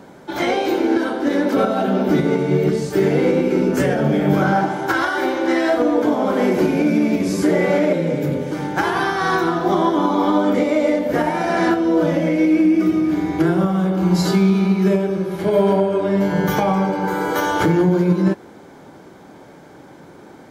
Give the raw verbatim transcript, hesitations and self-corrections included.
Ain't nothing but a mistake. Tell me why I never wanna hear you say I want it that way. Now I can see them falling apart from the way that